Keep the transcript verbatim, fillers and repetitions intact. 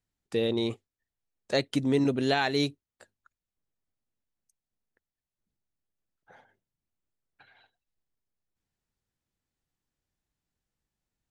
تاني. تأكد منه بالله عليك.